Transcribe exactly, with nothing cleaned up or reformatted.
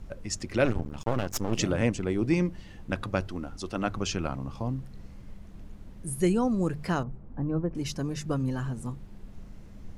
הסתכללهم, נכון? העצמאות שלהם, של היהודים, נקבתונה. זאת הנקבה שלנו, נכון? זה יום מורכב. אני אוהבת להשתמש במילה הזו.